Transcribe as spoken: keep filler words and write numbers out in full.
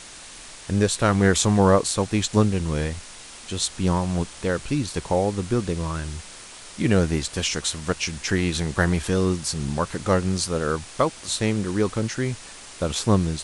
And this time we are somewhere out Southeast London way, just beyond what they are pleased to call the building line. You know these districts of wretched trees and grimy fields and market gardens that are about the same to real country that a slum is